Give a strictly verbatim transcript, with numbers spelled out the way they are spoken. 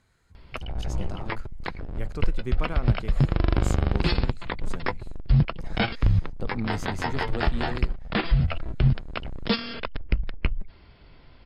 Přesně tak. Jak to teď vypadá na těch osvobozených územích? To myslím, že v tuhle chvíli